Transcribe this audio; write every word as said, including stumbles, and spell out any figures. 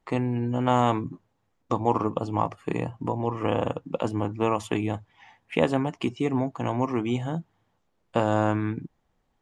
إن أنا بمر بأزمة عاطفية، بمر بأزمة دراسية، في أزمات كتير ممكن أمر بيها. أم